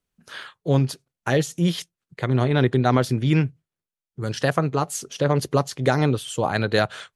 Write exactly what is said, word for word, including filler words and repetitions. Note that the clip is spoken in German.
Und als ich, kann mich noch erinnern, ich bin damals in Wien über den Stephanplatz, Stephansplatz gegangen, das ist so einer der